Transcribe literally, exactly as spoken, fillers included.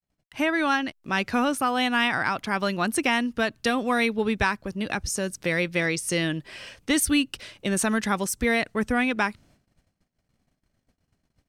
Hey everyone, my co-host Lale and I are out traveling once again, but don't worry, we'll be back with new episodes very, very soon. This week, in the summer travel spirit, we're throwing it back